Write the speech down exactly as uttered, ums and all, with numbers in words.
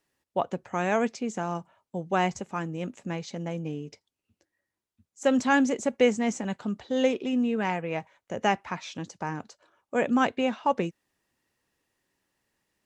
what the priorities are, or where to find the information they need. Sometimes it's a business in a completely new area that they're passionate about, or it might be a hobby.